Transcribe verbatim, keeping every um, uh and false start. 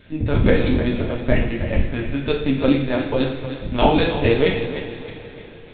the value measure of scientific access. This is a simple example. Now let's save it.